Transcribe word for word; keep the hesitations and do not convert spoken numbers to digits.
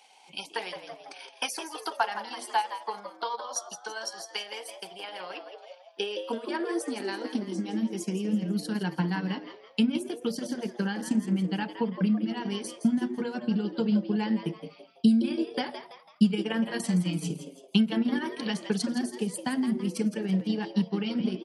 este evento. Es un gusto para mí estar con todos y todas ustedes el día de hoy. Eh, como ya lo han señalado quienes me han antecedido en el uso de la palabra, en este proceso electoral se implementará por primera vez una prueba piloto vinculante, inédita y de gran trascendencia, encaminada a que las personas que están en prisión preventiva y por ende